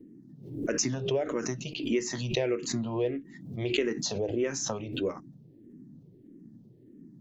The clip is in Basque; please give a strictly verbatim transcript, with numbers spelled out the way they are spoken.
Atxilotuak batetik ihes egitea lortzen duen Mikel Etxeberria zauritua.